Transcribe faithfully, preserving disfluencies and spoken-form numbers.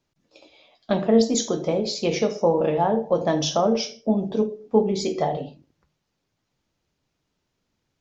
Encara es discuteix si això fou real o tan sols un truc publicitari.